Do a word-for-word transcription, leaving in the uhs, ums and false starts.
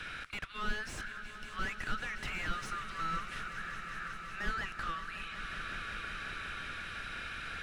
It was, like other tales of love, melancholy.